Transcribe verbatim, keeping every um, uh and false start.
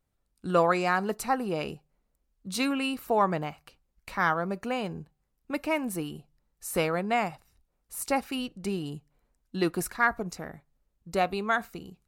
Lorianne Letellier, Julie Formanek, Cara McGlynn, Mackenzie, Sarah Neff, Steffi D, Lucas Carpenter, Debbie Murphy,